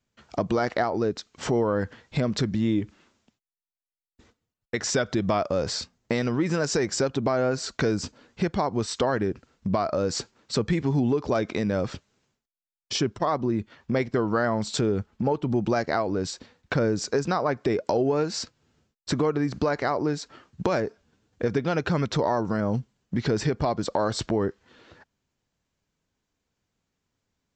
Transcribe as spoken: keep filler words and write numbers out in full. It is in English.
a black outlet for him to be accepted by us. And the reason I say accepted by us, because hip hop was started by us. So people who look like N F should probably make their rounds to multiple black outlets, because it's not like they owe us to go to these black outlets. But if they're going to come into our realm, because hip hop is our sport,